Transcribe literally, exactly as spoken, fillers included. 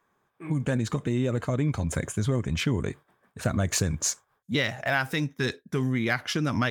Well, then it's got to be a yellow card in context as well, then, surely, if that makes sense. Yeah, and I think that the reaction that Mike